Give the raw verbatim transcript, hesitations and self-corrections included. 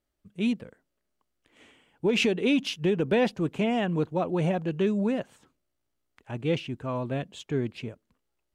either. We should each do the best we can with what we have to do with. I guess you call that stewardship.